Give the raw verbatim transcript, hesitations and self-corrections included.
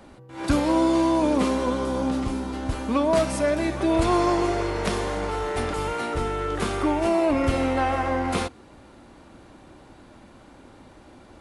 luokseeni tuu, kun